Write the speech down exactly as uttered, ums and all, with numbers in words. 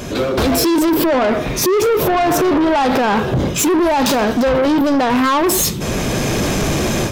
in season four. Season four is gonna be like a, it's gonna be like a, they're leaving their house.